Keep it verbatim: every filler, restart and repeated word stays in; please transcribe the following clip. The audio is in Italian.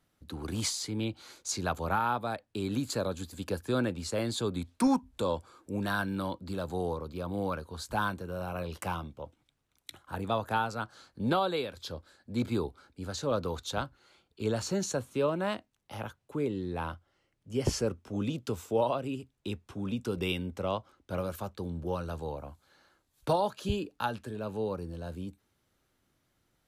durissimi, si lavorava e lì c'era giustificazione di senso di tutto un anno di lavoro, di amore costante da dare al campo. Arrivavo a casa, no lercio, di più, mi facevo la doccia e la sensazione era quella di essere pulito fuori e pulito dentro per aver fatto un buon lavoro. Pochi altri lavori nella vita